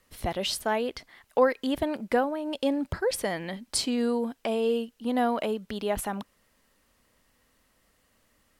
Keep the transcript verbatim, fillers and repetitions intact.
fetish site, or even going in person to a, you know, a B D S M